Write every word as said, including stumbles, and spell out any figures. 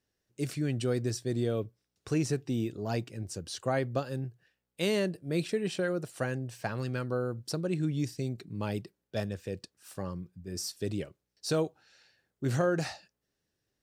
If you enjoyed this video, please hit the like and subscribe button, and make sure to share it with a friend, family member, somebody who you think might benefit from this video. So we've heard